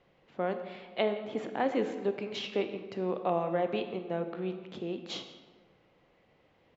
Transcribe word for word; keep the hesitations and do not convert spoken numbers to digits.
front, and his eyes is looking straight into a rabbit in a green cage.